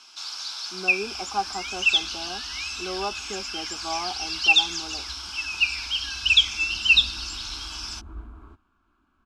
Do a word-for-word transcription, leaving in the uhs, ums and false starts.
Marine Aquaculture Centre, Lower Peirce Reservoir and Jalan Molek.